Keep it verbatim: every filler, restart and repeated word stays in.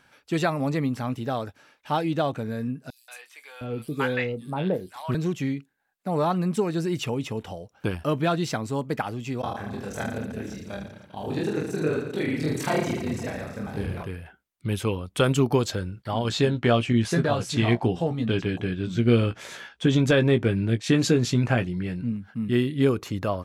就像王建民常提到的，他遇到可能呃这个这个满垒，然后人出局，那我要能做的就是一球一球投，对，而不要去想说被打出去的话，我觉得三分得几分。好，我觉得这个这个对于这个拆解这件事来讲是蛮重要的。对对，没错，专注过程，然后先不要去思考结果，后面的结果。对对对，这个最近在那本的《先胜心态》里面，嗯嗯、也也有提到，